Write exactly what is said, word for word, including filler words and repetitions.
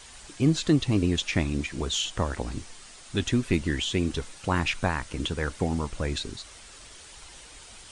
The instantaneous change was startling. The two figures seemed to flash back into their former places.